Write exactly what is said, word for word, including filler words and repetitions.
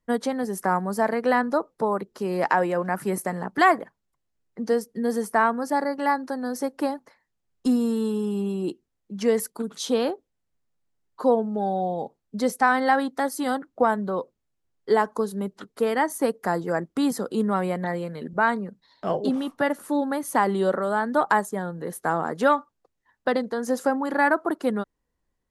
Noche nos estábamos arreglando porque había una fiesta en la playa. Entonces nos estábamos arreglando, no sé qué, y yo escuché como yo estaba en la habitación cuando la cosmetiquera se cayó al piso y no había nadie en el baño. Y mi Oh, perfume salió rodando hacia donde estaba yo. Pero entonces fue muy raro porque no